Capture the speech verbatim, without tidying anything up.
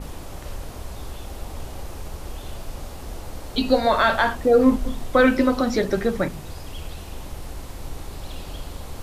¿Y como a, a qué u- fue el último concierto que fue?